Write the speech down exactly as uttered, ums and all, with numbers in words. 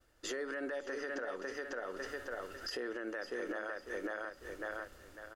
zevenendertig getrouwd, getrouwd, getrouwd, zevenendertig,